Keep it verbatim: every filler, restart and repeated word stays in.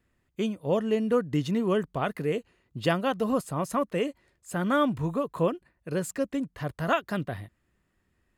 ᱤᱧ ᱚᱨᱞᱮᱹᱱᱰᱳ Disney World park ᱨᱮ ᱡᱟᱸᱜᱟ ᱫᱚᱦᱚ ᱥᱟᱶ ᱥᱟᱶᱛᱮ ᱥᱟᱱᱟᱢ ᱵᱷᱩᱜᱟᱹᱜ ᱠᱷᱚᱱ ᱨᱟᱹᱥᱠᱟᱹ ᱛᱮᱧ ᱛᱷᱟᱨᱛᱷᱟᱨᱟᱜ ᱠᱟᱱ ᱛᱟᱦᱮᱸ ᱾